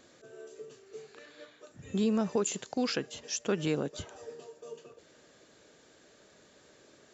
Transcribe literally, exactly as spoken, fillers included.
дима хочет кушать что делать